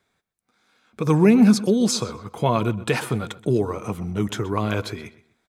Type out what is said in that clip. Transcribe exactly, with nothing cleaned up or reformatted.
But the ring has also acquired a definite aura of notoriety.